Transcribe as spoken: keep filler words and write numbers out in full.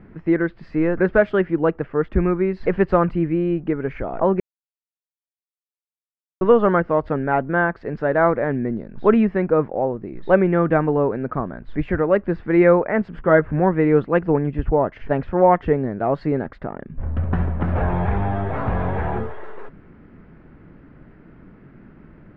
the theaters to see it, especially if you like the first two movies. If it's on T V, give it a shot. I'll get So those are my thoughts on Mad Max, Inside Out, and Minions. What do you think of all of these? Let me know down below in the comments. Be sure to like this video and subscribe for more videos like the one you just watched. Thanks for watching, and I'll see you next time.